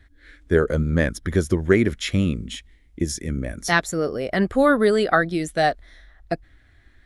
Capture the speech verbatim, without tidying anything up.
They're immense because the rate of change is immense. Absolutely. And Poore really argues that